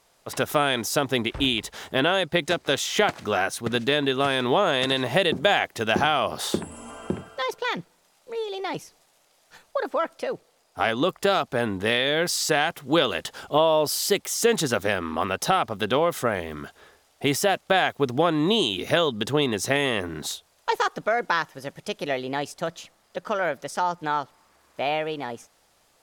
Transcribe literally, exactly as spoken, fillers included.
to find something to eat, and I picked up the shot glass with the dandelion wine and headed back to the house. Nice plan. Really nice. Would have worked, too. I looked up, and there sat Willett, all six inches of him, on the top of the doorframe. He sat back with one knee held between his hands. I thought the bird bath was a particularly nice touch. The colour of the salt and all. Very nice.